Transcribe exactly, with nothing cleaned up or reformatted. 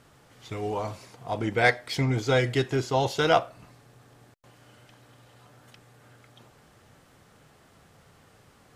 So uh, I'll be back as soon as I get this all set up.